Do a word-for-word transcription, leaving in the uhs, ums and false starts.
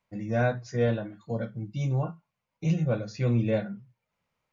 finalidad sea la mejora continua es la evaluación y learning.